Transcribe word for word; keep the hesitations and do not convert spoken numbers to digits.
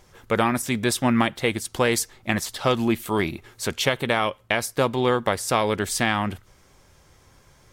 But honestly, this one might take its place, and it's totally free. So check it out, S-Doubler by Solider Sound.